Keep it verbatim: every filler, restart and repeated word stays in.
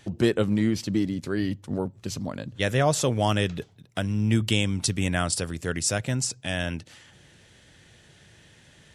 bit of news to be at E three were disappointed. Yeah, they also wanted a new game to be announced every thirty seconds, and